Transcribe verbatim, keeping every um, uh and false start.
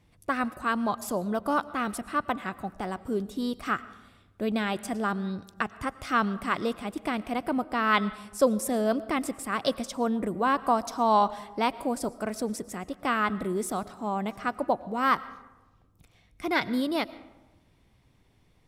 ตามความเหมาะสมแล้วก็ตามสภาพปัญหาของแต่ละพื้นที่ค่ะโดยนายชลัมอัฏฐธรรมค่ะเลขาธิการคณะกรรมการส่งเสริมการศึกษาเอกชนหรือว่ากช.และโฆษกกระทรวงศึกษาธิการหรือสท.นะคะก็บอกว่าขณะนี้เนี่ย